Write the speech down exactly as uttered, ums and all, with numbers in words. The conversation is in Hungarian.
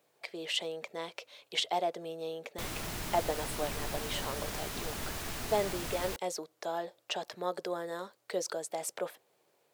Kvéseinknek és eredményeinknek ebben a formában is hangot adjunk. Vendégem ezúttal Csat Magdolna, közgazdász prof.